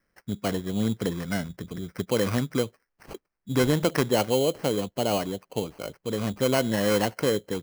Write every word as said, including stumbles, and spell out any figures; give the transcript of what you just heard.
Me parece muy impresionante, porque es que, por ejemplo, yo siento que ya robots había para varias cosas. Por ejemplo, las neveras que detectan